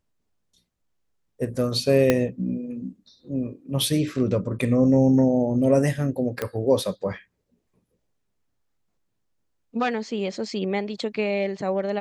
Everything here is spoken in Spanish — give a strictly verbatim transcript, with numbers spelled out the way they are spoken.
Entonces, mm, mm, no se disfruta porque no, no, no, no la dejan como que jugosa, pues. Bueno, sí, eso sí, me han dicho que el sabor de